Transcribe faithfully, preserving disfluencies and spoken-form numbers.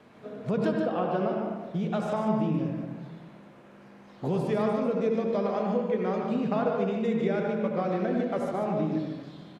वजद का आ जाना ये आसान दीन है। गौसे आज़म रज़ी अल्लाह तआला अन्हु के नाम की हर महीने ग्यारहवीं पका लेना ये आसान दीन है।